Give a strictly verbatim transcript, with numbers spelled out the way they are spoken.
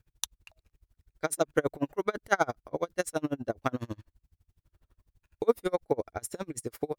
Kasaprɛko Nkrobɛta a ɔwɔ Tesa no da kwan ho. Ofi hɔ kɔ Assembliesfo